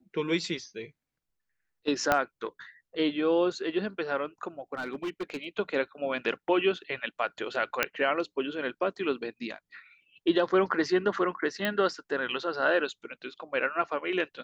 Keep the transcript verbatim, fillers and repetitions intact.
tú lo hiciste. Exacto. Ellos, ellos empezaron como con algo muy pequeñito que era como vender pollos en el patio, o sea, co- creaban los pollos en el patio y los vendían. Y ya fueron creciendo, fueron creciendo hasta tener los asaderos, pero entonces como eran una familia, entonces